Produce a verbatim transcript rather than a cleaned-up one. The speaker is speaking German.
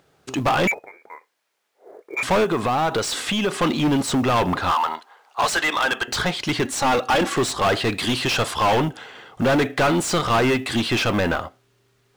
überein. Folge war, dass viele von ihnen zum Glauben kamen. Außerdem eine beträchtliche Zahl einflussreicher griechischer Frauen und eine ganze Reihe griechischer Männer.